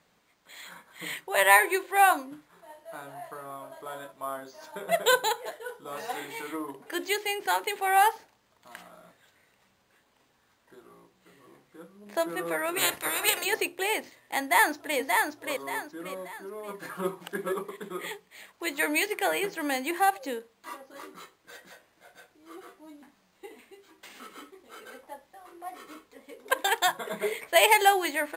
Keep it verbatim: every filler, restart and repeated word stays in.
Where are you from? I'm from planet Mars. Lost in Peru. Could you sing something for us? Uh, Peru, Peru, Peru, something Peru, Peruvian, Peruvian music, please. And dance, please, dance, please, Peru, dance, Peru, please, dance, Peru, please. Peru, Peru, Peru. With your musical instrument, you have to. Say hello with your friends.